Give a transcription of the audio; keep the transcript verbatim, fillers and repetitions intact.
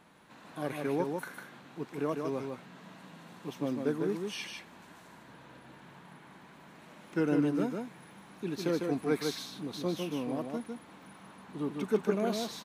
археолог откривател Османбегович, пирамида или целият комплекс на Слънчевата, до тук при нас